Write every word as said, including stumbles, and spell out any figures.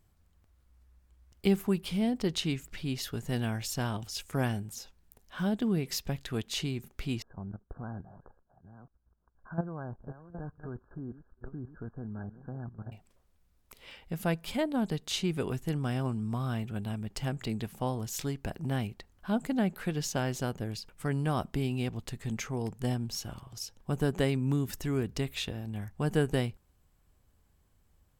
If we can't achieve peace within ourselves, friends, how do we expect to achieve peace on the planet? How do I expect to achieve peace within my family? If I cannot achieve it within my own mind when I'm attempting to fall asleep at night, how can I criticize others for not being able to control themselves, whether they move through addiction or whether they